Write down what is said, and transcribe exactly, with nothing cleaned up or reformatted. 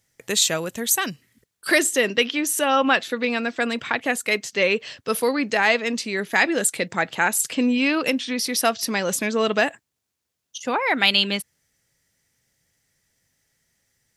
the show with her son. Kristen, thank you so much for being on the Friendly Podcast Guide today. Before we dive into your Fabulous Kid podcast, can you introduce yourself to my listeners a little bit? Sure. My name is